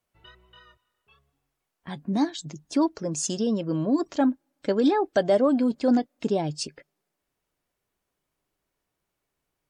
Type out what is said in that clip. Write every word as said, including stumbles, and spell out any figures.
Однажды теплым сиреневым утром ковылял по дороге утенок Крячик.